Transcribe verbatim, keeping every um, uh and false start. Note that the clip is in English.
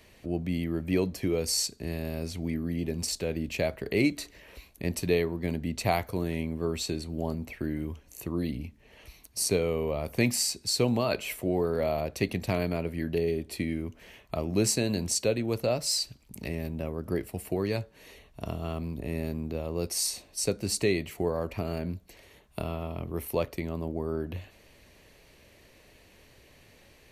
will be revealed to us as we read and study chapter eight. And today we're going to be tackling verses one through three. So uh, thanks so much for uh, taking time out of your day to uh, listen and study with us. And uh, we're grateful for you. Um, and uh, let's set the stage for our time uh, reflecting on the Word.